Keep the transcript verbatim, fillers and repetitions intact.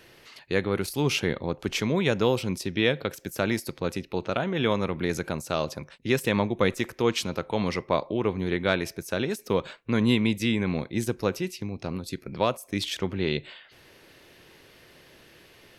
Я говорю, слушай, вот почему я должен тебе, как специалисту, платить полтора миллиона рублей за консалтинг, если я могу пойти к точно такому же по уровню регалий специалисту, но не медийному, и заплатить ему там, ну типа двадцать тысяч рублей.